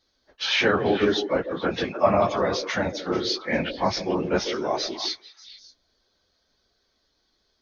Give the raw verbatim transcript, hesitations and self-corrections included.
shareholders by preventing unauthorized transfers and possible investor losses.